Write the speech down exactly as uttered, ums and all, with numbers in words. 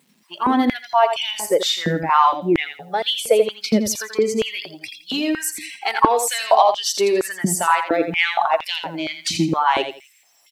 the On and Up podcast that share about, you know, money-saving tips for Disney that you can use. And also, I'll just do as an aside right now, I've gotten into, like,